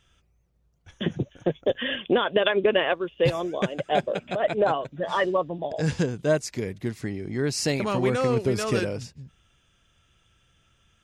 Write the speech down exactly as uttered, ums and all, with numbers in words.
Not that I'm going to ever say online ever, but no, I love them all. That's good. Good for you. You're a saint on, for working know, with those kiddos. That...